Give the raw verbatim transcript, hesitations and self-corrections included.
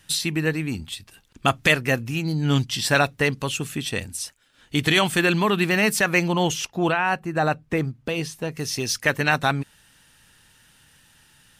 possibile rivincita. Ma per Gardini non ci sarà tempo a sufficienza. I trionfi del Moro di Venezia vengono oscurati dalla tempesta che si è scatenata a